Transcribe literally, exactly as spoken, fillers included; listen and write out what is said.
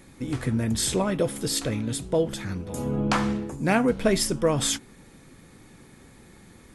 that you can then slide off the stainless bolt handle. Now replace the brass